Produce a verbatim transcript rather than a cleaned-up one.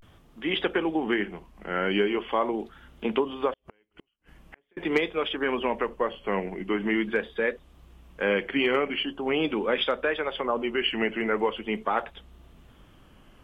vista pelo governo. É, e aí eu falo em todos os aspectos. Recentemente nós tivemos uma preocupação em dois mil e dezessete, é, criando, instituindo a Estratégia Nacional de Investimento em Negócios de Impacto,